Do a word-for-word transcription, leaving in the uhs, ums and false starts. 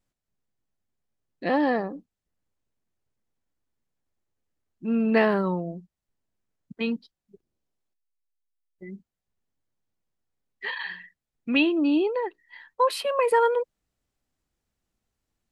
Ah, não. Mentira. Menina? Oxi, mas ela não.